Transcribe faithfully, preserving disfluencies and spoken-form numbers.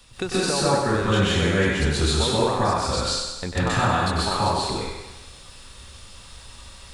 This, this self-replenishing arrangement is a slow process, and time is costly.